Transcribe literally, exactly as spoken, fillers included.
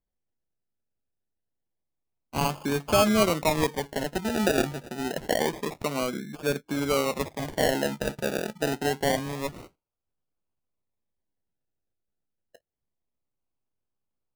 Así es, cambio con cambio, pues como que tienen diferentes videojuegos, es como divertido, responsable, entretener, entretenido.